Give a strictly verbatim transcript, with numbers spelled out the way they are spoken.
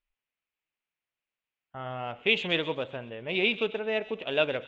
हाँ फिश मेरे को पसंद है, मैं यही सोच रहा था यार कुछ अलग रख